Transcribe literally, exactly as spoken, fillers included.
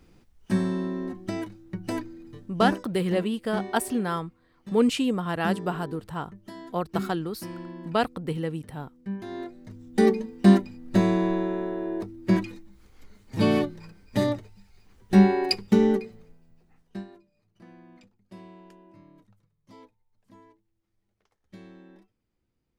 برق دہلوی کا اصل نام منشی مہاراج بہادر تھا اور تخلص برق دہلوی تھا۔